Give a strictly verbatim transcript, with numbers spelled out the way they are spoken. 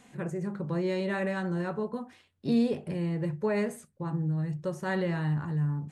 ejercicios que podía ir agregando de a poco y eh, después, cuando esto sale a, a la